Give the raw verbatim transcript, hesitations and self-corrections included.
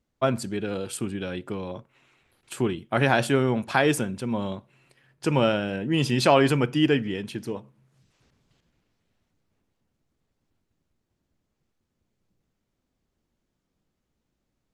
万级别的数据的一个处理，而且还是要用 Python 这么这么运行效率这么低的语言去做。